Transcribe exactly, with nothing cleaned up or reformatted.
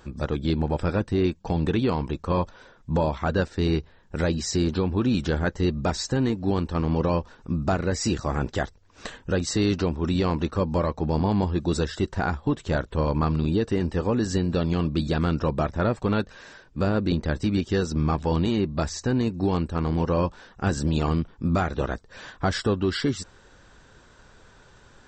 برای موافقت کنگره آمریکا با هدف رئیس جمهوری جهت بستن گوانتانامو را بررسی خواهند کرد. رئیس جمهوری آمریکا باراک اوباما ماه گذشته تعهد کرد تا ممنوعیت انتقال زندانیان به یمن را برطرف کند و به این ترتیب یکی از موانع بستن گوانتانامو را از میان بردارد. هشتاد و شش